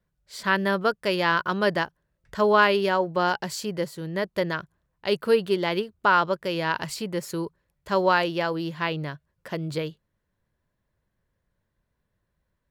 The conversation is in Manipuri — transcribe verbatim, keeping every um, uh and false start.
ꯁꯥꯟꯅꯕ ꯀꯌꯥ ꯑꯃꯗ ꯊꯋꯥꯏ ꯌꯥꯎꯕ ꯑꯁꯤꯗꯁꯨ ꯅꯠꯇꯅ ꯑꯩꯈꯣꯏꯒꯤ ꯂꯥꯏꯔꯤꯛ ꯄꯥꯕ ꯀꯌꯥ ꯑꯁꯤꯗꯁꯨ ꯊꯋꯥꯏ ꯌꯥꯎꯏ ꯍꯥꯏꯅ ꯈꯟꯖꯩ꯫